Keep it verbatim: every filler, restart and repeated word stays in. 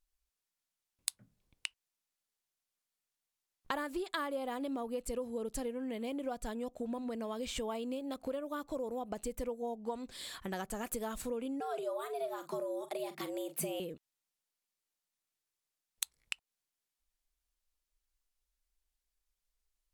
Arathi a rĩera nĩ maugĩte rũhuho rũtarĩ rũnene nĩ rwatanywo kuma mwena wa gĩcũa-inĩ na kũrĩa rũgakorwo rwambatĩte rũgongo na gatagatĩ ga bũrũri no riũa nĩ rĩgakorwo rĩakanĩte.